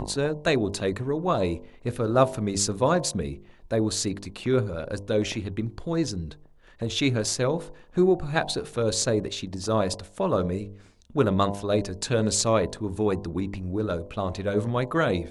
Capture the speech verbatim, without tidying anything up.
her, they will take her away. If her love for me survives me, they will seek to cure her as though she had been poisoned. And she herself, who will perhaps at first say that she desires to follow me, will a month later turn aside to avoid the weeping willow planted over my grave.